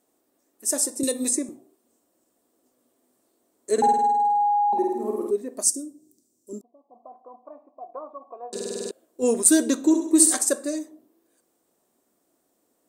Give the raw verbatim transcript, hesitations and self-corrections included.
Et ça, c'est inadmissible. Et parce que on ne peut pas combattre comme principal dans un collège où vous êtes de cours puissent accepter